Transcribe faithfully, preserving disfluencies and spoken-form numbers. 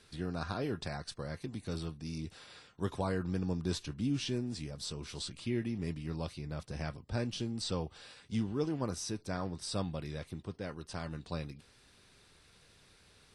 You're in a higher tax bracket because of the required minimum distributions. You have Social Security. Maybe you're lucky enough to have a pension. So you really want to sit down with somebody that can put that retirement plan together.